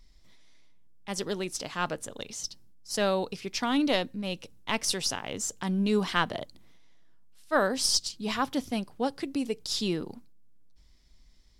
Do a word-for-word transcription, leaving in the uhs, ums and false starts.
as it relates to habits at least. So if you're trying to make exercise a new habit, first you have to think, what could be the cue?